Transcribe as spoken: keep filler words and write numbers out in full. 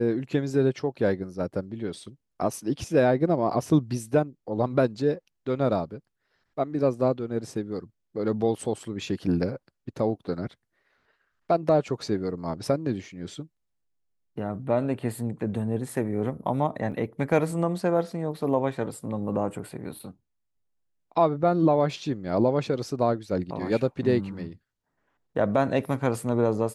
E, ülkemizde de çok yaygın zaten biliyorsun. Aslında ikisi de yaygın ama asıl bizden olan bence döner abi. Ben biraz daha döneri seviyorum. Böyle bol soslu bir şekilde bir tavuk döner. Ben daha çok seviyorum abi. Sen ne düşünüyorsun? Ya ben de kesinlikle döneri seviyorum ama yani ekmek arasında mı seversin yoksa lavaş arasında mı daha çok seviyorsun? Abi ben lavaşçıyım ya. Lavaş arası daha güzel gidiyor. Ya Lavaş. da pide Hmm. ekmeği. Ya ben ekmek arasında biraz daha